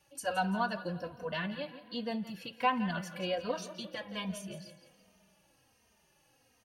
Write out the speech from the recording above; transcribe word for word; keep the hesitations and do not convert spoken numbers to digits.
a la moda contemporània identificant-ne els creadors i tendències.